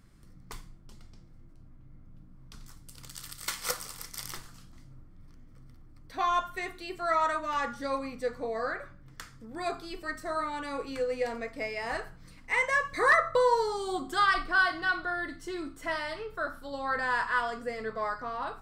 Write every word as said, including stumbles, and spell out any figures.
Top fifty for Ottawa, Joey Daccord. Rookie for Toronto, Ilya Mikheyev. And a purple die cut numbered two ten for Florida, Alexander Barkov.